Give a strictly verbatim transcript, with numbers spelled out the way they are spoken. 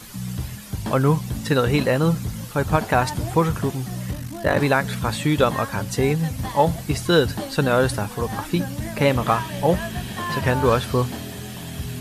Og nu til noget helt andet, for i podcasten Fotoklubben, der er vi langt fra sygdom og karantæne, og i stedet så nørdes der fotografi, kamera, og så kan du også få